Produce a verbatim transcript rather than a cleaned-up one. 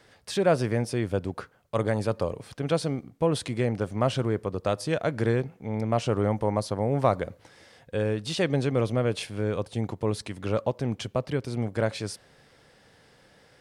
Trzy razy więcej według organizatorów. Tymczasem polski game dev maszeruje po dotacje, a gry maszerują po masową uwagę. Dzisiaj będziemy rozmawiać w odcinku Polski w grze o tym, czy patriotyzm w grach się